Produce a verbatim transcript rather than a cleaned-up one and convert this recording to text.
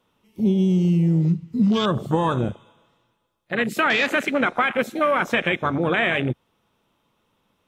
e uma foda. Era de só essa segunda parte, o senhor acerta aí com a mulher aí no...